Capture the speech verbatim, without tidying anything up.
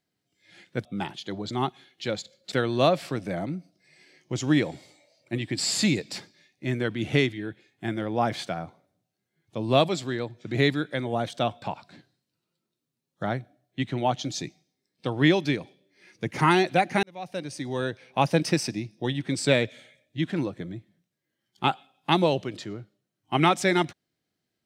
that matched. It was not just their love for them was real, and you could see it in their behavior and their lifestyle. The love was real, the behavior and the lifestyle talk, right? You can watch and see. The real deal. The kind, that kind of authenticity where, authenticity where you can say, you can look at me. I, I'm open to it. I'm not saying I'm